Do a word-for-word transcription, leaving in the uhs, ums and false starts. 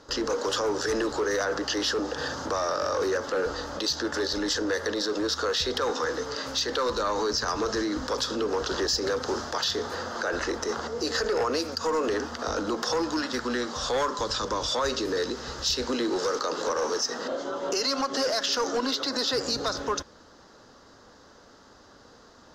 বা কোথাও ভেন্যু করে আরবিট্রেশন বা ওই আপনার ডিসপিউট রেজলিউশন মেকানিজম ইউজ করা, সেটাও হয় না। সেটাও দেওয়া হয়েছে আমাদেরই পছন্দ মতো, যে সিঙ্গাপুর পাশের কান্ট্রিতে। এখানে অনেক ধরনের লুপহোলগুলি যেগুলি হওয়ার কথা বা হয় জেনারেলি, সেগুলি ওভারকাম করা হয়েছে। এরই মধ্যে একশো উনিশটি দেশে ই পাসপোর্ট